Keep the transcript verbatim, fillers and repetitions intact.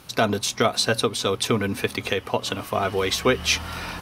standard Strat setup, so two hundred fifty K pots and a five way switch.